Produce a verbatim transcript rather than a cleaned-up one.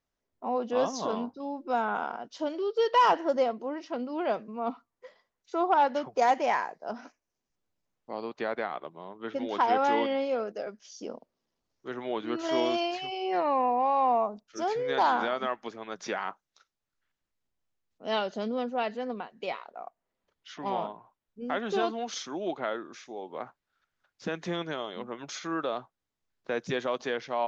然后我觉得成都吧，哦、成都最大的特点不是成都人吗？说话都嗲嗲的。说话都嗲嗲的吗？为什么我觉得跟台湾人有点拼？为什么我觉得只有没有真的？听见你在那儿不停的夹。没有，成都人说话真的蛮嗲的。是吗？嗯、还是先从食物开始说吧，先听听有什么吃的，再介绍介绍